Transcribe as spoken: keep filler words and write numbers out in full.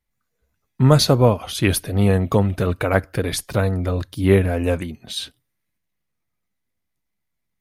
Massa bo si es tenia en compte el caràcter estrany del qui era allà dins.